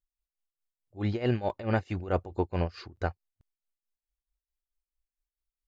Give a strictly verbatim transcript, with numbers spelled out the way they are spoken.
Guglielmo è una figura poco conosciuta.